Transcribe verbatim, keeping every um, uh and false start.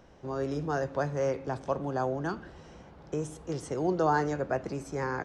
Modelismo después de la Fórmula uno. Es el segundo año que Patricia